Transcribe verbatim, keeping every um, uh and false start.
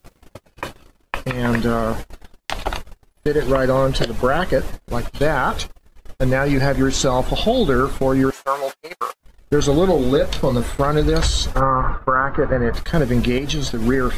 and uh, fit it right onto the bracket like that. And now you have yourself a holder for your thermal paper. There's a little lip on the front of this uh, bracket, and it kind of engages the rear